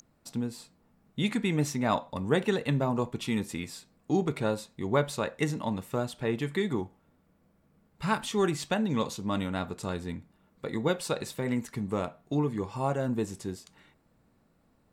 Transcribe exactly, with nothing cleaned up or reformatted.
customers, you could be missing out on regular inbound opportunities, all because your website isn't on the first page of Google. Perhaps you're already spending lots of money on advertising, but your website is failing to convert all of your hard-earned visitors